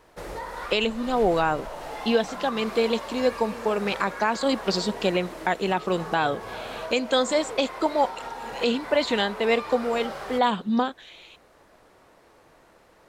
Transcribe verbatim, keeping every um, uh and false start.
Él es un abogado y básicamente él escribe conforme a casos y procesos que él, él ha afrontado. Entonces es como, es impresionante ver cómo él plasma